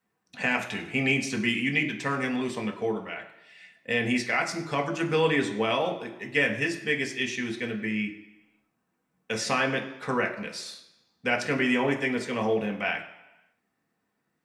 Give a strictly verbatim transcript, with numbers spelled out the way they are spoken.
Have to. He needs to be. You need to turn him loose on the quarterback. And he's got some coverage ability as well. Again, his biggest issue is going to be assignment correctness. That's going to be the only thing that's going to hold him back.